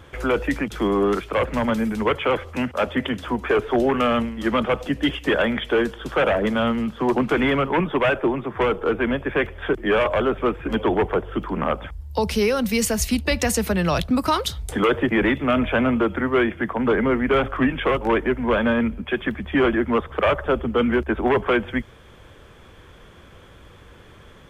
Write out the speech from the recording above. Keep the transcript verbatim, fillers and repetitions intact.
Artikel zu Straßennamen in den Ortschaften, Artikel zu Personen, jemand hat Gedichte eingestellt zu Vereinen, zu Unternehmen und so weiter und so fort. Also im Endeffekt ja alles, was mit der Oberpfalz zu tun hat. Okay, und wie ist das Feedback, das ihr von den Leuten bekommt? Die Leute, die reden anscheinend darüber, ich bekomme da immer wieder Screenshot, wo irgendwo einer in ChatGPT halt irgendwas gefragt hat und dann wird das Oberpfalz